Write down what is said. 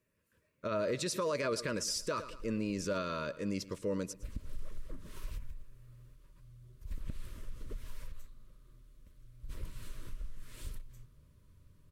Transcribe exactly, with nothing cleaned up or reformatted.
Uh, it just felt like I was kind of stuck in these uh, in these performances.